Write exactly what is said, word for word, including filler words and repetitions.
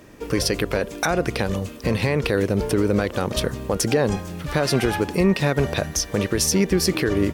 Please take your pet out of the kennel and hand carry them through the magnometer. Once again, for passengers with in-cabin pets, when you proceed through security,